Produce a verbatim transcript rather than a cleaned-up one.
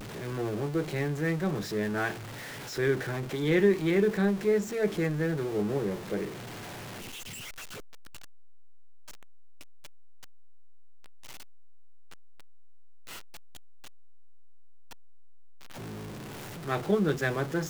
もう本当に健全かもしれない。そういう関係、言える、言える関係性が健全だと僕思うよ、やっぱり。まあ今度じゃあまた